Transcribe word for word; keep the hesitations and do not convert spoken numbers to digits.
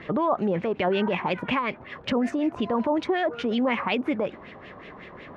落免费表演给孩子看，重新启动风车，只因为孩子的